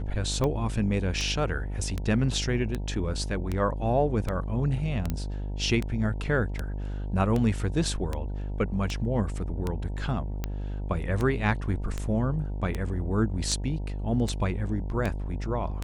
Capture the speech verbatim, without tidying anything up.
has so often made us shudder as he demonstrated it to us that we are all with our own hands shaping our character, not only for this world, but much more for the world to come. By every act we perform, by every word we speak, almost by every breath we draw.